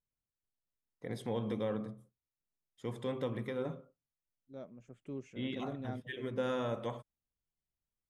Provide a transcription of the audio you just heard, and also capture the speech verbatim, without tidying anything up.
كان اسمه اولد جارد. شفته انت قبل كده ده؟ لا ما شفتوش، في كلمني عنه كده. الفيلم ده تحفة.